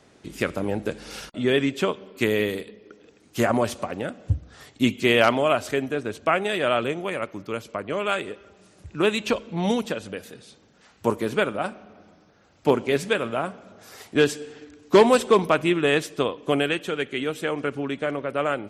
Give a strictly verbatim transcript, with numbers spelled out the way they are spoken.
Y ciertamente, yo he dicho que, que amo a España y que amo a las gentes de España y a la lengua y a la cultura española. Y lo he dicho muchas veces, porque es verdad, porque es verdad. Entonces, ¿cómo es compatible esto con el hecho de que yo sea un republicano catalán?